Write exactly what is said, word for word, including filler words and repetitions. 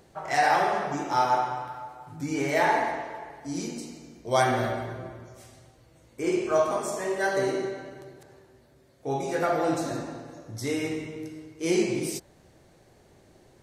around the earth, the air is wonderful. এই প্রথম স্ট্যান্ডাতে কবি যেটা বলছেন যে এই